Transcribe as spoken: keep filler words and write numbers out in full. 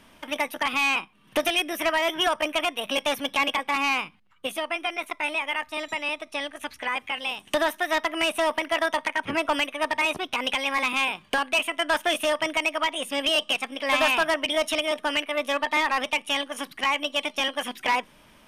निकल चुका है। तो चलिए दूसरे वाले भी ओपन करके देख लेते हैं इसमें क्या निकलता है। इसे ओपन करने से पहले अगर आप चैनल पर नए हैं तो चैनल को सब्सक्राइब कर लें। तो दोस्तों जब तक मैं इसे ओपन कर दूं तब तक आप हमें कमेंट करके बताएं इसमें क्या निकलने वाला है। तो आप देख सकते हो दोस्तों इसे ओपन करने के बाद इसमें भी एक केचप निकला है। तो दोस्तों अगर वीडियो अच्छी लगी तो कमेंट करके जरूर बताएं और अभी तक चैनल को सब्सक्राइब नहीं किया तो चैनल को सब्सक्राइब